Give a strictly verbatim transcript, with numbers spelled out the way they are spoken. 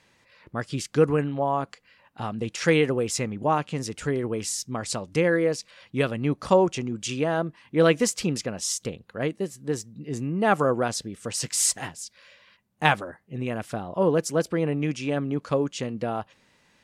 Marquise Goodwin walk. Um, they traded away Sammy Watkins. They traded away Marcel Darius. You have a new coach, a new G M. You're like, this team's going to stink, right? This this is never a recipe for success, ever, in the N F L. Oh, let's let's bring in a new G M, new coach, and uh,